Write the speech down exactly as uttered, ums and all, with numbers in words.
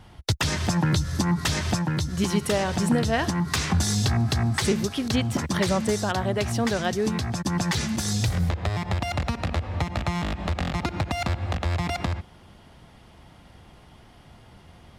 dix-huit heures dix-neuf heures, c'est vous qui le dites, présenté par la rédaction de Radio U.